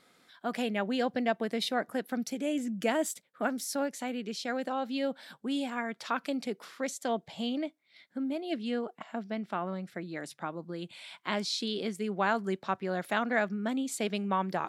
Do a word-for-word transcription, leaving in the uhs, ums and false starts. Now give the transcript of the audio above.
Okay, now we opened up with a short clip from today's guest, who I'm so excited to share with all of you. We are talking to Crystal Paine, who many of you have been following for years probably, as she is the wildly popular founder of money saving mom dot